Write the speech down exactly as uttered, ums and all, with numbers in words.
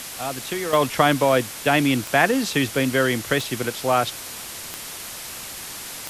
Uh, the two-year-old trained by Damien Batters, who's been very impressive at its last